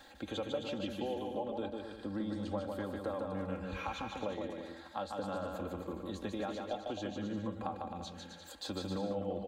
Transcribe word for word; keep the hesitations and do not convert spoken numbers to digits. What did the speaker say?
Because I've mentioned before that one of the, the reasons why I feel that Darwin Núñez hasn't played as the nine for Liverpool is that he has opposite movement patterns to the normal